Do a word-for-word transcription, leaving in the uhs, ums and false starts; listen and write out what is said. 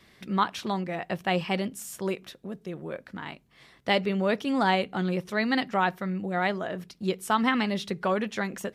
much longer if they hadn't slept with their workmate. They'd been working late, only a three-minute drive from where I lived, yet somehow managed to go to drinks at